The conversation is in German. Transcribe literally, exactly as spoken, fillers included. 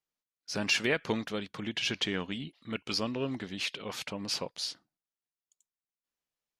Sein Schwerpunkt war die politische Theorie mit besonderem Gewicht auf Thomas Hobbes.